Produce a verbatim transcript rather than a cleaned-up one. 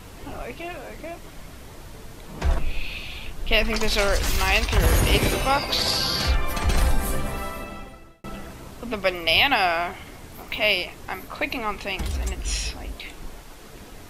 I like it, I like it. Okay, I think these are ninth or eighth bucks. The banana. Okay, I'm clicking on things and it's like